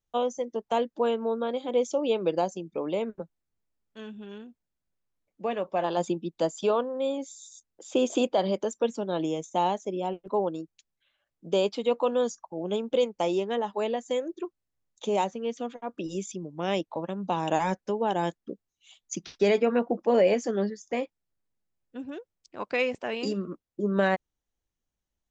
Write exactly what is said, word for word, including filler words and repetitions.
en total podemos manejar eso bien, ¿verdad? Sin problema. Ujú. Bueno, para las invitaciones, sí, sí, tarjetas personalizadas sería algo bonito. De hecho, yo conozco una imprenta ahí en Alajuela Centro que hacen eso rapidísimo, ma, y cobran barato, barato. Si quiere, yo me ocupo de eso, no sé usted. Ujú. Ok, está Y, bien. y ma,